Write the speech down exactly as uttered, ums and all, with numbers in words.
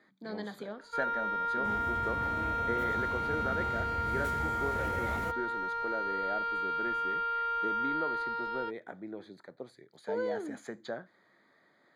¿Dónde nació? Cerca de donde nació, justo. Eh, le concede una beca y gracias a esto realizó sus estudios en la Escuela de Artes de Dresde de mil novecientos nueve a mil novecientos catorce. O sea, ya se acecha